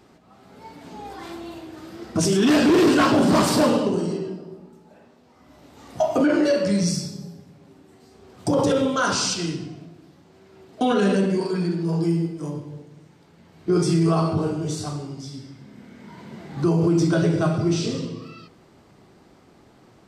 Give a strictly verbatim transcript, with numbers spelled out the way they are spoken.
Parce que l'église n'a pas façon de même l'église, côté marché, on l'a dit dans réunion. Il dit, il va apprendre le samedi. Donc, il dit qu'il a prêché.